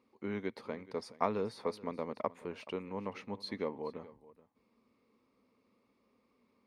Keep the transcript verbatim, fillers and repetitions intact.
Öl getränkt, dass alles, was man damit abwischte, nur noch schmutziger wurde.